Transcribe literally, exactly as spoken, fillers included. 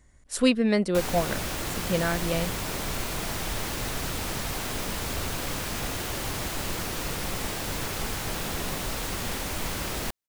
Sweep him into a corner, said Thénardier.